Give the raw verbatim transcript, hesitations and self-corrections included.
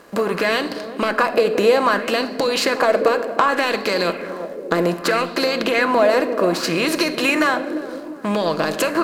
भुरग्यान म्हाका एटीएमांतल्यान पयशे काडपाक आदार केलो आनी चॉकलेट घे म्हळ्यार कशीच घेतली ना. मोगाचो